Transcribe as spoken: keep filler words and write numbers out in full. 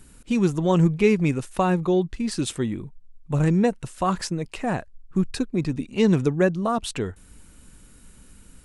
He was the one who gave me the five gold pieces for you. But I met the fox and the cat, who took me to the Inn of the Red Lobster."